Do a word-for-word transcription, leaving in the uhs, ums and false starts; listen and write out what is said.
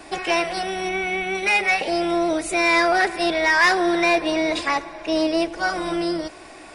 من نبأ موسى وفرعون بالحق لقوم